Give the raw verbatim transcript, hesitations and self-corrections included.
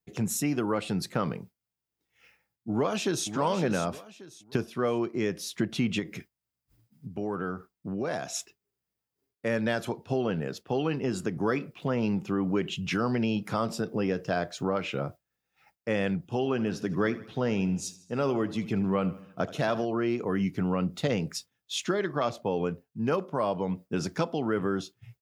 can see the Russians coming. Russia's strong Russia's, enough Russia's, to throw its strategic border west. And that's what Poland is. Poland is the Great Plain through which Germany constantly attacks Russia. And Poland is the Great Plains. In other words, you can run a cavalry or you can run tanks straight across Poland. No problem. There's a couple rivers.